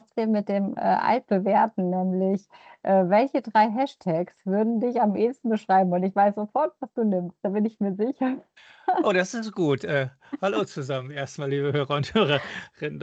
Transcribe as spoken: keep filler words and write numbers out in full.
mit dem äh, Altbewerten, nämlich äh, welche drei Hashtags würden dich am ehesten beschreiben? Und ich weiß sofort, was du nimmst, da bin ich mir sicher. Oh, das ist gut. Äh, hallo zusammen erstmal, liebe Hörer und Hörerinnen.